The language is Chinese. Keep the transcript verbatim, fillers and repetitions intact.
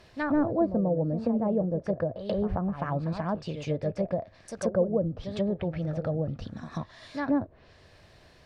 那为什么我们现在用的这个 A 方法，我们想要解决的这个这个问题，就是毒品的这个问题嘛，哈。那